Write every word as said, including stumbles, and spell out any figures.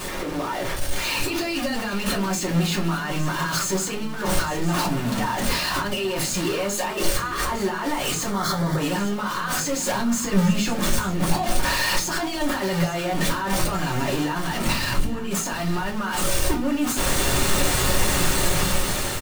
live. Ito ay gagamit ang mga serbisyong maaaring ma-access sa inyong lokal na komunidad. Ang A F C S ay aalalay sa mga kababayang ma-access ang serbisyong angkop sa kanilang kalagayan at pangangailangan. Ngunit saan man ma... Ngunit